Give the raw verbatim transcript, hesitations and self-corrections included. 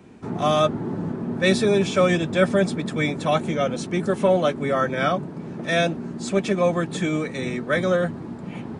Uh, basically to show you the difference between talking on a speakerphone like we are now and switching over to a regular